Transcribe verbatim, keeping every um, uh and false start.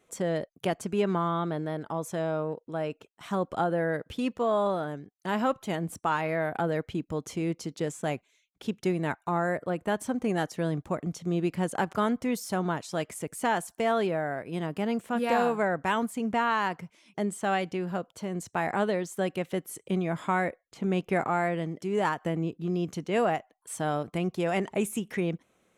to get to be a mom and then also like help other people. And I hope to inspire other people too, to just like keep doing their art. Like that's something that's really important to me because I've gone through so much like success, failure, you know, getting fucked yeah. over, bouncing back. And so I do hope to inspire others. Like if it's in your heart to make your art and do that, then you, you need to do it. So thank you. And Icy Cream,